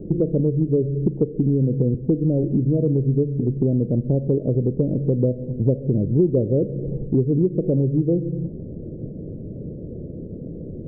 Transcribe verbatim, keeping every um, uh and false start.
Taka możliwość szybko przyjmujemy ten sygnał i w miarę możliwości wysyłamy tam patrol, ażeby tę osobę zatrzymać. Druga rzecz, jeżeli jest taka możliwość,